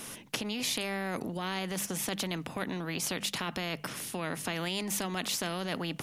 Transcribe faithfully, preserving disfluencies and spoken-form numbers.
Can you share why this was such an important research topic for Filene, so much so that we